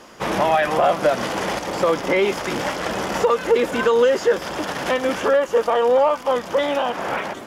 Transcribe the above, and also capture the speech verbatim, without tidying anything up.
Oh, I love them. So tasty. So tasty, delicious, and nutritious. I love my peanuts.